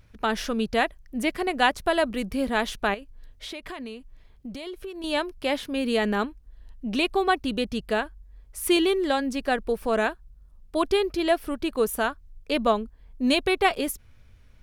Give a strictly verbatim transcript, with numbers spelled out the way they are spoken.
পাঁচশো মিটার, যেখানে গাছপালা বৃদ্ধি হ্রাস পায়, সেখানে delphinium cashmerianum, Glechoma tibetica, সিলিন longicarpophora, Potentilla fruticosa এবং নেপেটা এসপেনিয়া।